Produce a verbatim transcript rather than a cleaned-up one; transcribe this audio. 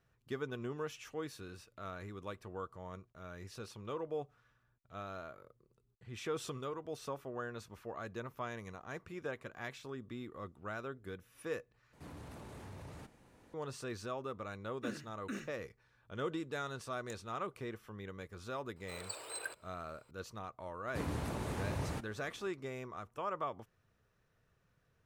Given the numerous choices uh, he would like to work on, uh, he says some notable. Uh, he shows some notable self-awareness before identifying an I P that could actually be a rather good fit. I want to say Zelda, but I know that's not okay. I know deep down inside me it's not okay to, for me to make a Zelda game uh, that's not all right. That's, there's actually a game I've thought about before.